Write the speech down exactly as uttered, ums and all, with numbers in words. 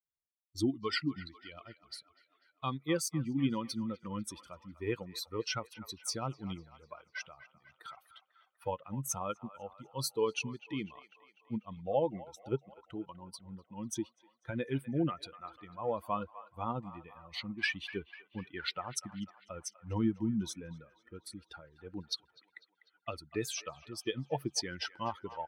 So überschlugen sich die Ereignisse. Am ersten Juli neunzehnhundertneunzig trat die Währungs-, Wirtschafts- und Sozialunion der beiden Staaten in Kraft. Fortan zahlten auch die Ostdeutschen mit D-Mark. Und am Morgen des dritten Oktober neunzehnhundertneunzig, keine elf Monate nach dem Mauerfall, war die D D R schon Geschichte und ihr Staatsgebiet als neue Bundesländer plötzlich Teil der Bundesrepublik. Also des Staates, der im offiziellen Sprachgebrauch